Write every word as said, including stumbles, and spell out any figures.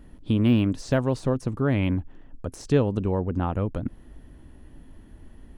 He named several sorts of grain, but still the door would not open.